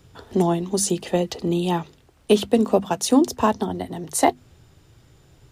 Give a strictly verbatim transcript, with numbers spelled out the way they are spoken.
neuen Musikwelt näher. Ich bin Kooperationspartnerin der N M Z